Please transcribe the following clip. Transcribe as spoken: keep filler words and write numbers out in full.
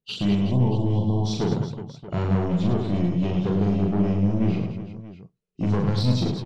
Селенидон возле ни одного слова, а она уйдет, и я никогда ее более не увижу. И вообразите,